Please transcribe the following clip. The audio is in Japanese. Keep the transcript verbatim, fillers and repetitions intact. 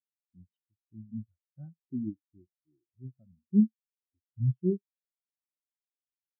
認識していなかったというケースを多かったので、しましょう。